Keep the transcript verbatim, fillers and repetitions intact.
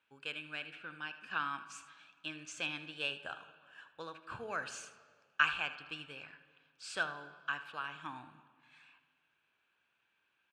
getting ready for my comps in San Diego. Well, of course, I had to be there. So I fly home.